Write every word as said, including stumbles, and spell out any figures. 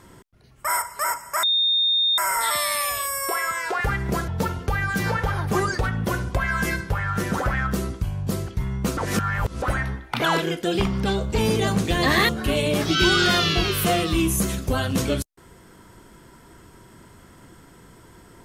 Bartolito era un gallo que vivía muy feliz cuando